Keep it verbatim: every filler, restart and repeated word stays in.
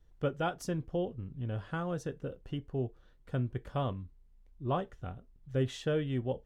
But that's important. You know, how is it that people can become like that? They show you what